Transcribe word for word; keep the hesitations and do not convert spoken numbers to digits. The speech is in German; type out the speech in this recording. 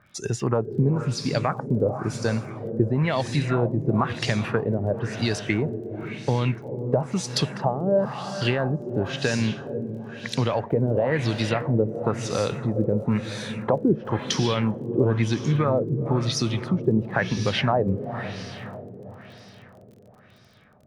ist oder zumindest wie erwachsen das ist, denn wir sehen ja auch diese, diese Machtkämpfe innerhalb des I S B und das ist total realistisch, denn oder auch generell so die Sachen, dass, dass äh, diese ganzen Doppelstrukturen oder diese über, wo sich so die Zuständigkeiten überschneiden.